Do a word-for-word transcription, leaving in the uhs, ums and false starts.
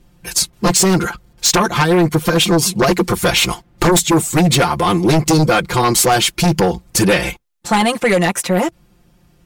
It's like Sandra. Start hiring professionals like a professional. Post your free job on linkedin dot com slash people today. Planning for your next trip?